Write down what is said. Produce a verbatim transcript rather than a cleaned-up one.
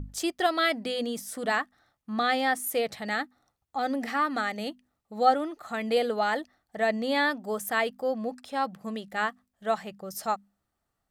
चित्रमा डेनी सुरा, माया सेठना, अनघा माने, वरुण खण्डेलवाल र नेहा गोसाईको मुख्य भूमिका रहेको छ।